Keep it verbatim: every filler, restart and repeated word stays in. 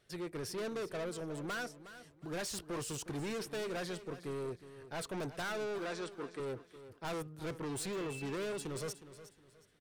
sigue creciendo y cada vez somos más. Gracias por suscribirte, gracias porque has comentado, gracias porque has reproducido los videos y nos has